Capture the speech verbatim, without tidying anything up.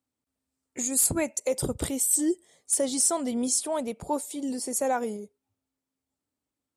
Je souhaite être précis s'agissant des missions et des profils de ces salariés.